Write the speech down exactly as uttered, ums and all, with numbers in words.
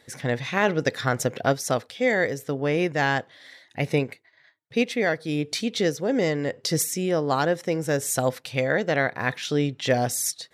kind of had with the concept of self-care is the way that I think patriarchy teaches women to see a lot of things as self-care that are actually just